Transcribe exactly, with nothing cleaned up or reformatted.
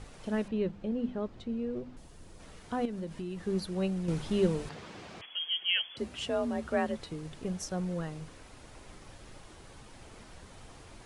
Can I be of any help to you? I am the bee whose wing you healed. To show my gratitude in some way.